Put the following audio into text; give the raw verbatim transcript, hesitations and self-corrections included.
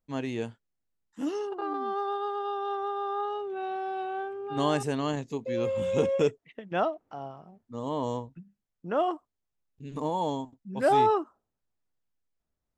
María. No, ese no es estúpido. ¿No? Ah. No, No, no, o sí. no.